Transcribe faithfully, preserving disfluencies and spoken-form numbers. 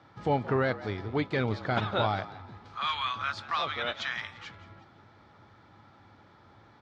performed correctly. The weekend was kind of quiet. Oh, well, that's probably okay. going to change.